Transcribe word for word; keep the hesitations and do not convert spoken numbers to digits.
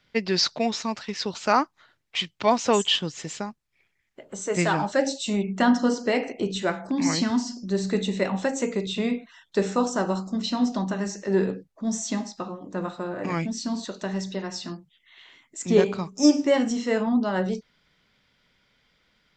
Et de se concentrer sur ça, tu penses à autre chose, c'est ça? C'est ça. En Déjà. fait, tu t'introspectes et tu as Oui. conscience de ce que tu fais. En fait, c'est que tu te forces à avoir confiance dans ta res- euh, conscience, pardon, d'avoir euh, la Oui. conscience sur ta respiration. Ce qui est D'accord. hyper différent dans la vie